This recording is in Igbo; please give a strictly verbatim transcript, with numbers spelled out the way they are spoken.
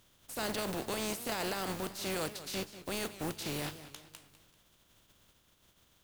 Obasanjo bụ onye isi ala mbụ chịrị ọchịchị onye kwuo uche ya.